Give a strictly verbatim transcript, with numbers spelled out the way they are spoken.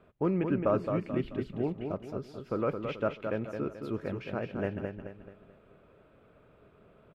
Unmittelbar südlich des Wohnplatzes verläuft die Stadtgrenze zu Remscheid-Lenne.